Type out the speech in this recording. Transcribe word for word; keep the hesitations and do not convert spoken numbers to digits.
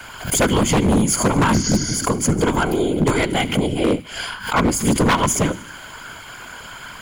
předložený, shromážděný, skoncentrovaný do jedné knihy a myslím, že to má vlastně